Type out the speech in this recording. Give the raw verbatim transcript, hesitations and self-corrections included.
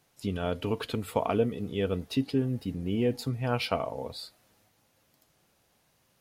Diener drückten vor allem in ihren Titeln die Nähe zum Herrscher aus.